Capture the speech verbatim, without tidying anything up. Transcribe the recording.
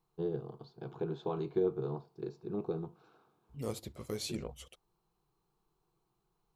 Et, euh, et après le soir, les cups, euh, non, c'était c'était long quand même, hein. Non, c'était pas facile, hein, surtout.